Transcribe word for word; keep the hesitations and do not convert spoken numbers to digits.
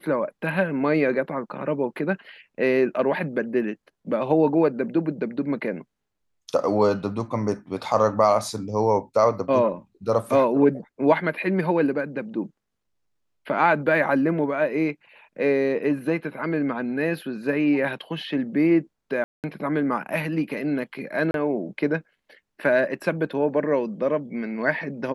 لو وقتها الميه جت على الكهرباء وكده، آه، الارواح اتبدلت، بقى هو جوه الدبدوب والدبدوب مكانه. والدبدوب كان بيت- بيتحرك بقى على الأساس اللي هو بتاعه الدبدوب، اه. ضرب في اه حاجة. و- واحمد حلمي هو اللي بقى الدبدوب. فقعد بقى يعلمه بقى ايه، آه، ازاي تتعامل مع الناس، وازاي هتخش البيت انت تتعامل مع اهلي كأنك انا وكده. فاتثبت هو بره واتضرب من واحد